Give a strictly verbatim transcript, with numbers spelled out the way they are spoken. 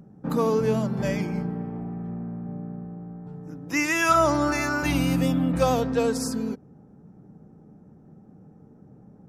Call your name. The only living God does